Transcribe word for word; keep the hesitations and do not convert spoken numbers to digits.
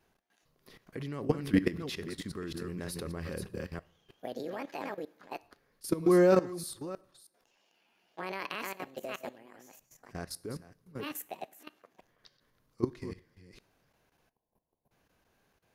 I do not want three baby chicks, two birds in a nest on my head. Where do you want them? Somewhere else. What? Why not ask them to go somewhere else? Ask them? Ask them. Okay.